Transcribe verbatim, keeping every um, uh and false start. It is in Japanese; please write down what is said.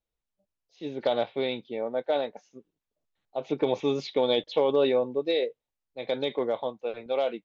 静かな雰囲気の中、なんかす、暑くも涼しくもないちょうどよんどで、なんか猫が本当にのらり